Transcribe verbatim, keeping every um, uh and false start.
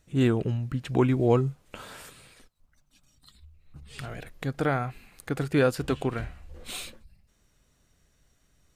y un beach voleibol. A ver, ¿qué otra, qué otra actividad se te ocurre?